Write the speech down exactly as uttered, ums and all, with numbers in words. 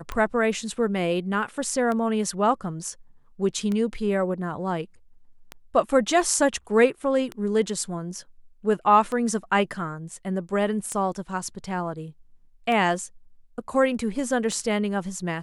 Preparations were made not for ceremonious welcomes, which he knew Pierre would not like, but for just such gratefully religious ones, with offerings of icons and the bread and salt of hospitality, as, according to his understanding of his master,